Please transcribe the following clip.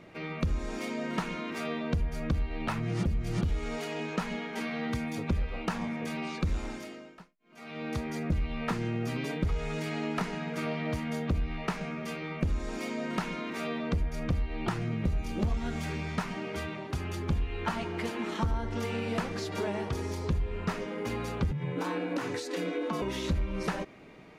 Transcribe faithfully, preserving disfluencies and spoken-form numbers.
Express my mixed emotions.